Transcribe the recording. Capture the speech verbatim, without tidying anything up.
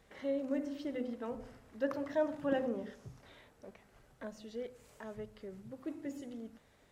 Créer, modifier le vivant, doit-on craindre pour l'avenir? Donc, un sujet avec beaucoup de possibilités.